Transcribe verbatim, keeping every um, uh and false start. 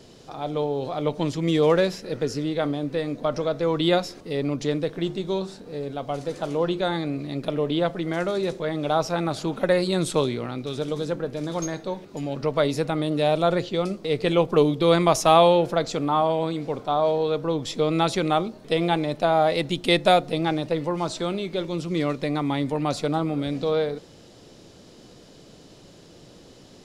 A los, a los consumidores, específicamente en cuatro categorías: eh, nutrientes críticos, eh, la parte calórica en, en calorías primero y después en grasas, en azúcares y en sodio, ¿verdad? Entonces lo que se pretende con esto, como otros países también ya de la región, es que los productos envasados, fraccionados, importados de producción nacional tengan esta etiqueta, tengan esta información y que el consumidor tenga más información al momento de